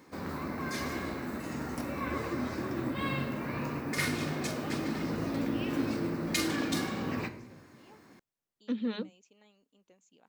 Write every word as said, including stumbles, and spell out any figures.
y Ujú. medicina in- intensiva.